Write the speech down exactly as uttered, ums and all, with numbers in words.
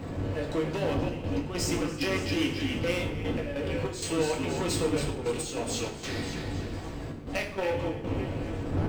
coinvolti in questi progetti e in questo, in questo percorso. Ecco,